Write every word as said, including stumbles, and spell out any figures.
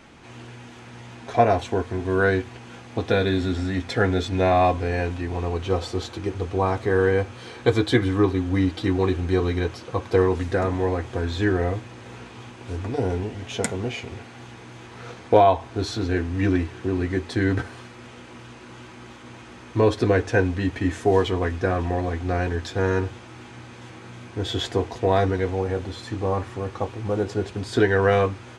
Cutoff's working great. What that is is you turn this knob and you want to adjust this to get in the black area. If the tube's really weak, you won't even be able to get it up there. It'll be down more like by zero. And then you can check emission. Wow, this is a really, really good tube. Most of my ten B P fours are like down more like nine or ten. This is still climbing. I've only had this tube on for a couple minutes and it's been sitting around